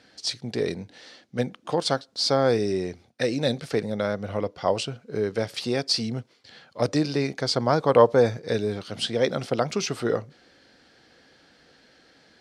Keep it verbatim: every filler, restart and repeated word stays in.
artiklen derinde. Men kort sagt, så øh, er en af anbefalingerne, at man holder pause øh, hver fjerde time. Og det lægger sig meget godt op af, af reglerne for langturschauffører.